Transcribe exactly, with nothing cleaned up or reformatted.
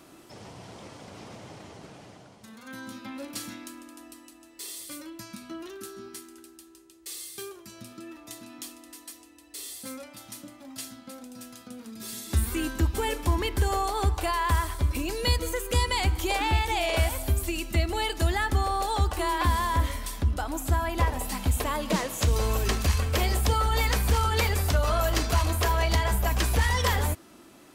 Si tu cuerpo me toca y me dices que me quieres, si te muerdo la boca, vamos a bailar hasta que salga el sol. El sol, el sol, el sol, vamos a bailar hasta que salga el sol.